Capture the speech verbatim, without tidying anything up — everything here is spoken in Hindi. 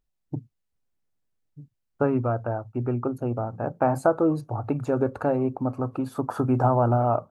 सही बात है आपकी, बिल्कुल सही बात है। पैसा तो इस भौतिक जगत का एक मतलब कि सुख सुविधा वाला